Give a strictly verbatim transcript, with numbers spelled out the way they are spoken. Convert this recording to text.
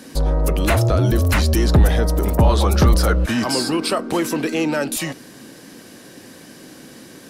But the life that I live these days, got my head spitting bars on drill type beats. I'm a real trap boy from the A nine two.